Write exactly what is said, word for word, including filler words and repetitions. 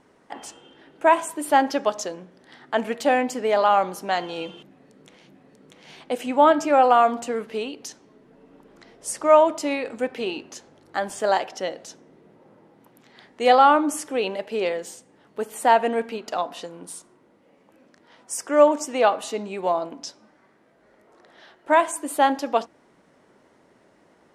Press the center button and return to the alarms menu. If you want your alarm to repeat, scroll to Repeat and select it. The alarm screen appears with seven repeat options. Scroll to the option you want. Press the center button